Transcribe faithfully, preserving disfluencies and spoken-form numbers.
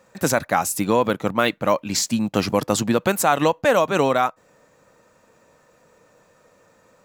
sarcastico, perché ormai però l'istinto ci porta subito a pensarlo, però per ora